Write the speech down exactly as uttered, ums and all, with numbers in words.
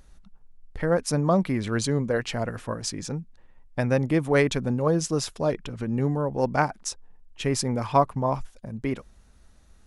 Parrots and monkeys resume their chatter for a season, and then give way to the noiseless flight of innumerable bats, chasing the hawk moth and beetle.